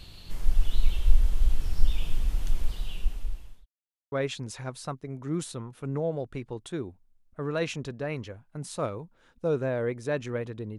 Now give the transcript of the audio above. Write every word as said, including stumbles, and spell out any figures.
Situations have something gruesome for normal people too, a relation to danger, and so, though they are exaggerated in